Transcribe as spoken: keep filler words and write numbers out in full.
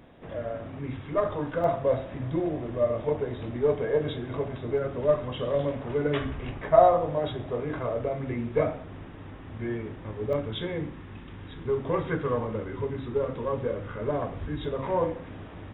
נפלא כל כך בסידור ובהלכות היסודיות האלה של הלכות יסודי התורה, כמו שהרמב"ם קורא להם עיקר מה שצריך האדם לידע בעבודת השם, שזהו כל ספר המדע. הלכות יסודי התורה זה ההתחלה, הבסיס של הכל.